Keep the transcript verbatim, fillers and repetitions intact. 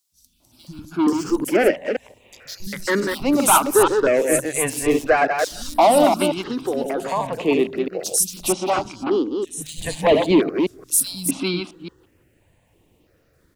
who, who get it. And the thing about this, though, is, is that all of these people are complicated people, just like me, just like you. You see,